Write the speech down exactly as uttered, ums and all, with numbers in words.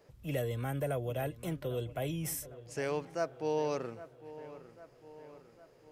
y la demanda laboral en todo el país. Se opta por